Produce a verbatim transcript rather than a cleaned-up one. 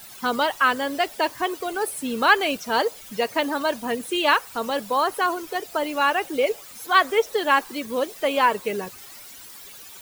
हमर आनन्दक तखन कोनो सीमा नहि छल जखन हमर भनसिया हमर बॉस आ हुनकर परिवारक लेल स्वादिष्ट रात्रिभोज तैयार केलक।